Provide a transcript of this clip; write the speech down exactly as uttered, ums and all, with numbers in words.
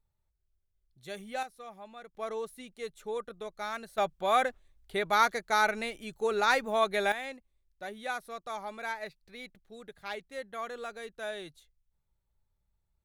जहियासँ हमर पड़ोसीकेँ छोट दोकानसभ पर खेबाक कारणे इकोलाइ भऽ गेलनि तहियासँ तँ हमरा स्ट्रीट फूड खाइते डर लगैत अछि।